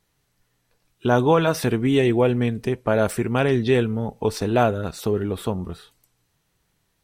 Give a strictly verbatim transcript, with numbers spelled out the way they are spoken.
La gola servía igualmente para afirmar el yelmo o celada sobre los hombros.